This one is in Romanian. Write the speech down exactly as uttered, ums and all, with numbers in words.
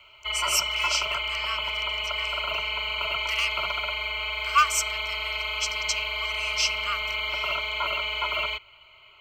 să sprijină pe lacăte de dinainte. Trebuie, cască de neliniște cei mărie și latră.